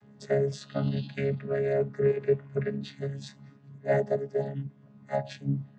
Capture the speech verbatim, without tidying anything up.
Cells communicate via graded potentials rather than action